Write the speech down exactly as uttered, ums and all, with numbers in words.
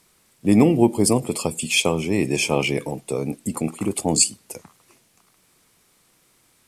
Les nombres représentent le trafic chargé et déchargé en tonnes, y compris le transit.